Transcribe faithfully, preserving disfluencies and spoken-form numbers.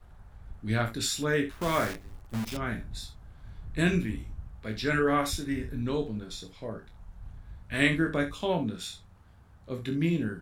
We have to slay pride in giants, envy by generosity and nobleness of heart, anger by calmness of demeanor